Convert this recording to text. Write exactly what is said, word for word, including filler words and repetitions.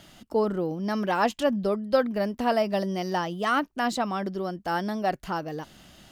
ಕೋರ್ರು ನಮ್ ರಾಷ್ಟ್ರದ್ ದೊಡ್ಡ್ ದೊಡ್ಡ್ ಗ್ರಂಥಾಲಯಗಳ್ನೆಲ್ಲ ಯಾಕ್ ನಾಶ ಮಾಡುದ್ರು ಅಂತ ನಂಗರ್ಥಾಗಲ್ಲ.